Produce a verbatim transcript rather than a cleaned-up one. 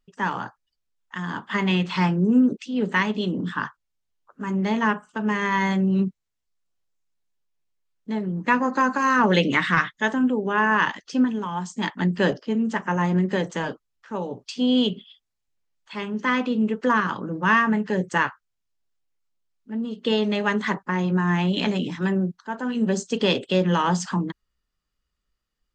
แต่ว่าอ่าภายในแท้งที่อยู่ใต้ดินค่ะมันได้รับประมาณหนึ่งเก้าเก้าเก้าเก้าอะไรอย่างเงี้ยค่ะก็ต้องดูว่าที่มัน loss เนี่ยมันเกิดขึ้นจากอะไรมันเกิดจากโพรงที่แท้งใต้ดินหรือเปล่าหรือว่ามันเกิดจาก มันมีเกณฑ์ในวันถัดไปไหมอะไรอย่างเงี้ยมันก็ต้อง investigate เกณฑ์ loss ของ